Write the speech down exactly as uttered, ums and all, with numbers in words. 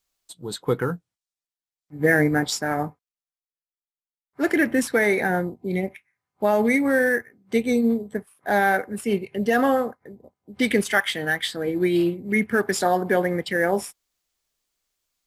was quicker. Very much so. Look at it this way, um, Enoch. While we were digging the, uh, let's see, demo deconstruction, actually, we repurposed all the building materials